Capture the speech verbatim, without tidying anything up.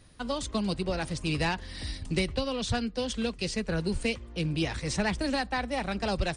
Con motivo de la festividad de Todos los Santos, lo que se traduce en viajes. A las tres de la tarde arranca la operación